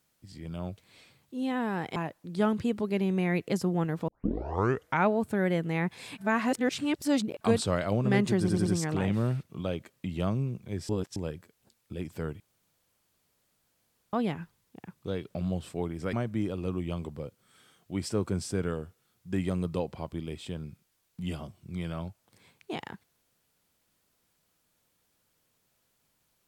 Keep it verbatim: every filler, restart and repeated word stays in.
you know? Yeah, uh, young people getting married is a wonderful. I will throw it in there. If I had good I'm sorry, I want to make this, this, this disclaimer. Like, young is it's like late thirties. Oh, yeah. Yeah. Like, almost forties. Like, might be a little younger, but we still consider the young adult population young, you know? Yeah.